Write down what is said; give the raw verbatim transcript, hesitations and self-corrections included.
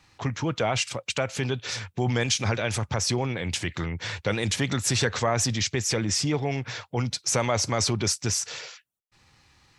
Kultur da st- stattfindet, wo Menschen halt einfach Passionen entwickeln. Dann entwickelt sich ja quasi die Spezialisierung und, sagen wir es mal so, das, das